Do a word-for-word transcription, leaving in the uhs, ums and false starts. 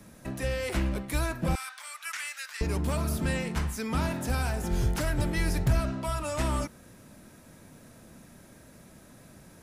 Postmates and my ties. Turn the music up on a long